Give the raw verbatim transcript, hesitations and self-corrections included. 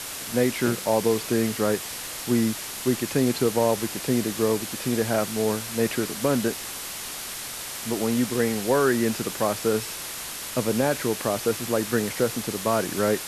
nature, all those things, right? We we continue to evolve, we continue to grow, we continue to have more. Nature is abundant. But when you bring worry into the process of a natural process, it's like bringing stress into the body, right?